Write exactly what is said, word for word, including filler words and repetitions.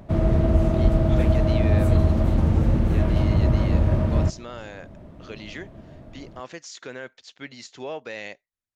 Fait qu'il y a des, euh, il y a des, il y a des euh, bâtiments euh, religieux. Puis en fait, si tu connais un petit peu l'histoire, ben